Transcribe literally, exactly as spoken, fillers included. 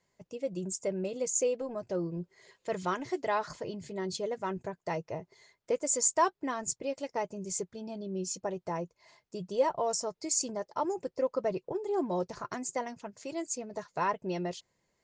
Kreatiewe dienste Melisebu Motaung vir wangedrag vir en finansiële wanpraktyke. Dit is 'n stap na aanspreeklikheid en dissipline in die munisipaliteit. Die D A sal toesien dat almal betrokke by die onreëlmatige aanstelling van vyf en sewentig werknemers